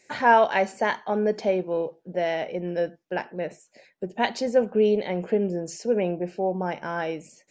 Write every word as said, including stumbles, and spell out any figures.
how I sat on the table there in the blackness, with patches of green and crimson swimming before my eyes.